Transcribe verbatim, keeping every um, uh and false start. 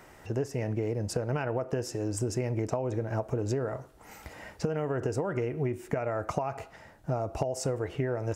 to this AND gate, and so no matter what this is, this AND gate's always going to output a zero. So then over at this OR gate, we've got our clock uh, pulse over here on this